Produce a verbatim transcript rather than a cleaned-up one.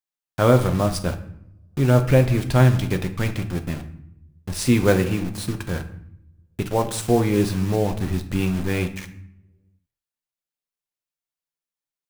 However, master, you have plenty of time to get acquainted with him, and see whether he would suit her. It wants four years and more to his being of age.